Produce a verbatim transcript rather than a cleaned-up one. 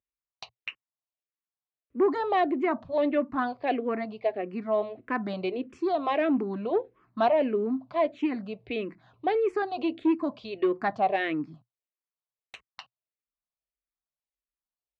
Buge mag japuonj opang kaluwore gi kaka girom, ka bende nitie marambulu, maralum kaachiel gi pink manyiso ni gikiko kido kata rangi.